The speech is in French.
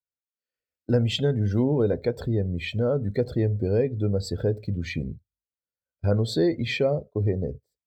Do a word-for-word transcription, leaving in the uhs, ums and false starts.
La Mishnah du jour est la quatrième Mishnah du quatrième Pérec de Masechet Kiddushin. Hanose Isha Kohenet.